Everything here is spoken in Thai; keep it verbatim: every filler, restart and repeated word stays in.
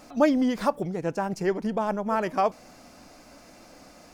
ไม่มีครับผมอยากจะจ้างเชฟมาที่บ้านมากๆเลยครับ